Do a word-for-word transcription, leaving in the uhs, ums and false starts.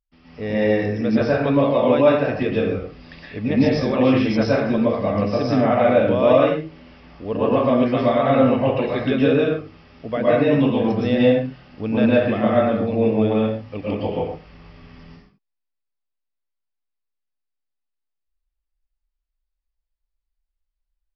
مساحة المقطع واي تحت الجذر. بنحسب أول شيء مساحة المقطع بنقسمها على الواي والرقم اللي معانا بنحطه تحت الجذر وبعدين نضرب باثنين والناتج معانا بيكون هو القطر.